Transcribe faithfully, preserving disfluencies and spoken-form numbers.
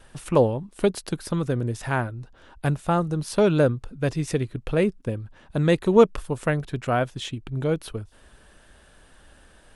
the floor, Fritz took some of them in his hand and found them so limp that he said he could plait them and make a whip for Frank to drive the sheep and goats with.